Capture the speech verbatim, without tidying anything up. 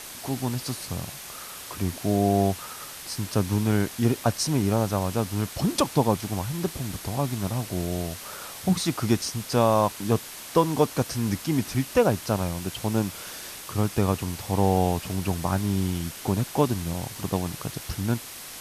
끄곤 했었어요. 그리고 진짜 눈을 일, 아침에 일어나자마자 눈을 번쩍 떠가지고 막 핸드폰부터 확인을 하고, 혹시 그게 진짜였던 것 같은 느낌이 들 때가 있잖아요. 근데 저는 그럴 때가 좀 덜어 종종 많이 있곤 했거든요. 그러다 보니까 이제 불면